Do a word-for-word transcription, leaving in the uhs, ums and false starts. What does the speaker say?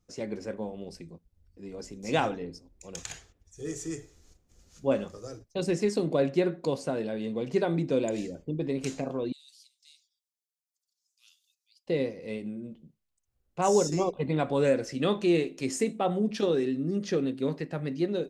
hacía crecer como músico. Digo, es innegable eso, ¿o no? Sí, sí. Bueno, total. Entonces eso en cualquier cosa de la vida, en cualquier ámbito de la vida, siempre tenés que estar rodeado de gente, ¿viste? En power sí. No que tenga poder, sino que, que sepa mucho del nicho en el que vos te estás metiendo